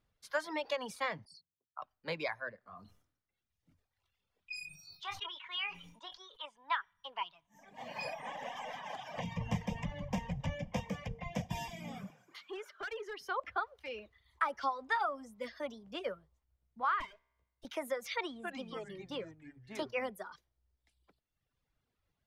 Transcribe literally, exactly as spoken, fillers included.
This doesn't make any sense. Oh, maybe I heard it wrong. Just to be clear, Dickie is not invited. These hoodies are so comfy. I call those the hoodie do. Why? Because those hoodies, hoodies give you a new do. do. Take your hoods off.